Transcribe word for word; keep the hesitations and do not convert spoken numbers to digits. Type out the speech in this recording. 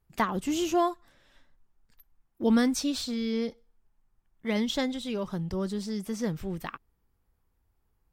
到，就是说我们其实人生就是有很多，就是这是很复杂。